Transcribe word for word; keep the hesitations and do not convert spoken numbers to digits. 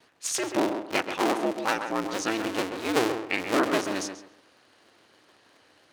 Simple yet powerful platform designed to get you and your business